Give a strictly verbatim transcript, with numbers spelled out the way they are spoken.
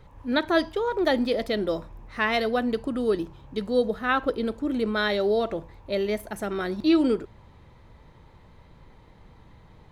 natal coodngal jeeyaten ɗo hayre wande kuɗoli di goobu haa ko ina kurli maayo woto e les asaman iwnudu